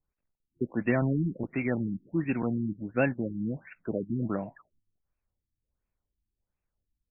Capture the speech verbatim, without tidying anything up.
Ce dernier est également plus éloigné du Val d'Ornières que la Dent Blanche.